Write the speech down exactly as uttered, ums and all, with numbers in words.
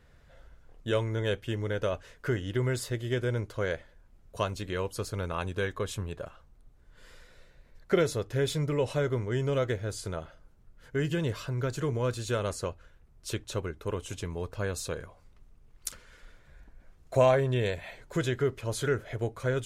영릉의 비문에다 그 이름을 새기게 되는 터에 관직이 없어서는 아니 될 것입니다. 그래서 대신들로 하여금 의논하게 했으나 의견이 한 가지로 모아지지 않아서 직첩을 도로 주지 못하였어요. 과인이 굳이 그 벼슬을 회복하여